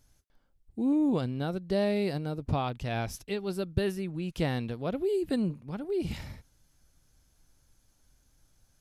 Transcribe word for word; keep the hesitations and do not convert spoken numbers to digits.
Woo, another day, another podcast. It was a busy weekend. What do we even, what do we...